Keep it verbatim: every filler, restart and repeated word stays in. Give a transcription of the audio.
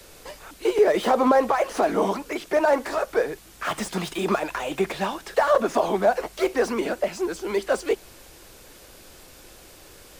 Hier, ich habe mein Bein verloren. Ich bin ein Krüppel. Hattest du nicht eben ein Ei geklaut? Darbe vor Hunger. Gib es mir. Essen ist für mich das Wichtigste.